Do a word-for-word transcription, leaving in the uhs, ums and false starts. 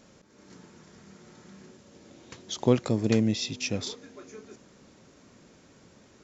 сколько время сейчас